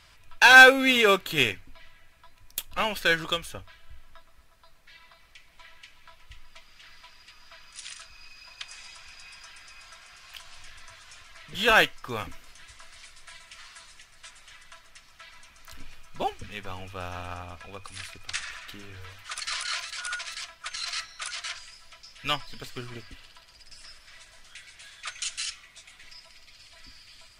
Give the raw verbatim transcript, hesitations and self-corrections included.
Ah oui, ok. Ah, on se la joue comme ça. Direct, quoi. Bon, et eh ben on va on va commencer par appliquer. Euh... Non, c'est pas ce que je voulais.